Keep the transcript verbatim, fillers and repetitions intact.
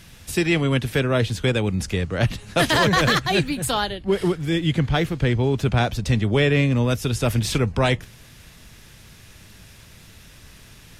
City and we went to Federation Square, that wouldn't scare Brad. He'd be excited. We, we, the, you can pay for people to perhaps attend your wedding and all that sort of stuff and just sort of break